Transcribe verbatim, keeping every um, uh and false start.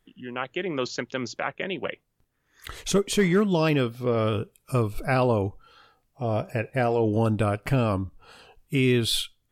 you're not getting those symptoms back anyway. So, so your line of uh, of aloe uh, at aloe one dot com is